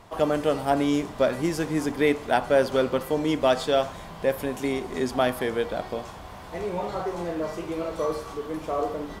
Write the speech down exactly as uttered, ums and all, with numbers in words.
Comment on Honey, but he's a, he's a great rapper as well. But for me, Badshah definitely is my favorite rapper. Any one artist in the industry given a choice between Shah Rukh and